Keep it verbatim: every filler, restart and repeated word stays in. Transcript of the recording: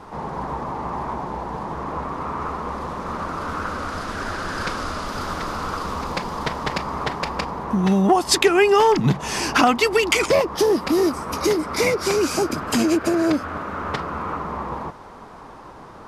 What's going on? How did we get...